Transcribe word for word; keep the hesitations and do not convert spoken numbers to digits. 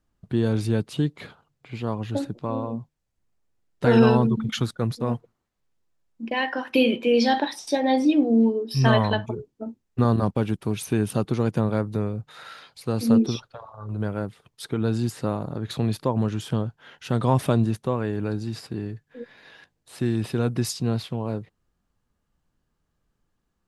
Pays asiatique, du genre, je sais Ok. pas, Euh, Thaïlande ou quelque chose comme ça. d'accord. T'es, t'es déjà parti en Asie ou ça va être Non, la du- première fois? non, non, pas du tout. C'est, ça a toujours été un rêve de, ça, ça a toujours Oui. été un de mes rêves. Parce que l'Asie, ça, avec son histoire, moi, je suis un, je suis un grand fan d'histoire et l'Asie, c'est, c'est, c'est la destination rêve.